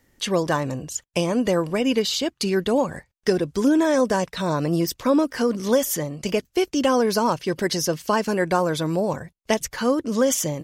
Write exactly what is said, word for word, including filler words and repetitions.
natural diamonds, and they're ready to ship to your door. Go to Blue Nile dot com and use promo code LISTEN to get fifty dollars off your purchase of five hundred dollars or more. That's code LISTEN